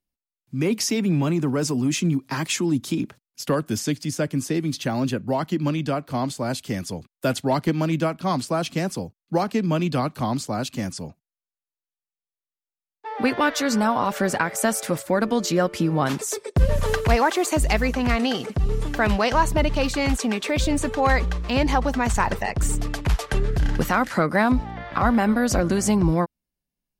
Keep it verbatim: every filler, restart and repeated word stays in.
Make saving money the resolution you actually keep. Start the sixty-second savings challenge at rocketmoney.com slash cancel. That's rocketmoney.com slash cancel. rocketmoney.com slash cancel. Weight Watchers now offers access to affordable G L P ones. Weight Watchers has everything I need, from weight loss medications to nutrition support and help with my side effects. With our program, our members are losing more.